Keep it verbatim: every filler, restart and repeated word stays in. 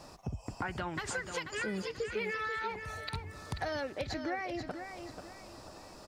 I don't. I don't. Um, it's a grave.